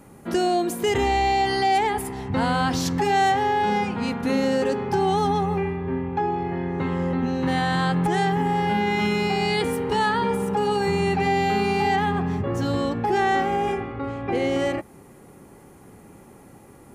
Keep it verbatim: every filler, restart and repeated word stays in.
तुम sirelės aš kaip ir tu, metais paskui vėją tu kaip ir